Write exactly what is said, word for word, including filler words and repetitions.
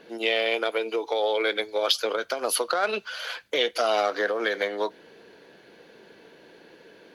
Nien abenduko lehenengo aste horretan azokan, eta gero lehenengo